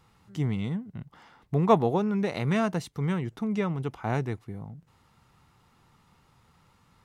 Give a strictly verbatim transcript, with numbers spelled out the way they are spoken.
느낌이. 뭔가 먹었는데 애매하다 싶으면 유통기한 먼저 봐야 되고요.